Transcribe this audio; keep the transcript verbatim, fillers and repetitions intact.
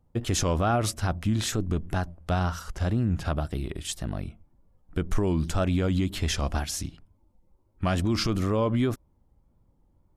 کشاورز تبدیل شد به بدبخت ترین طبقه اجتماعی، به پرولتاریای کشاورزی. مجبور شد را بیفته